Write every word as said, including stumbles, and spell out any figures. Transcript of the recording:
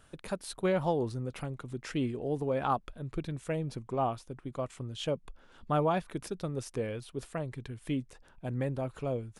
It cut square holes in the trunk of the tree all the way up and put in frames of glass that we got from the ship. My wife could sit on the stairs with Frank at her feet and mend our clothes.